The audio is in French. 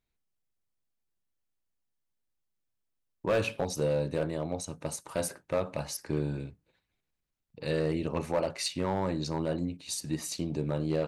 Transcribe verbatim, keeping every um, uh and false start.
Ouais, je pense euh, dernièrement ça passe presque pas parce que euh, ils revoient l'action, ils ont la ligne qui se dessine de manière